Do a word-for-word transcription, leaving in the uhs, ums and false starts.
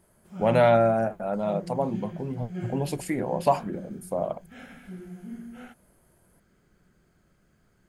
وانا انا طبعا بكون هكون واثق فيه، هو صاحبي يعني. ف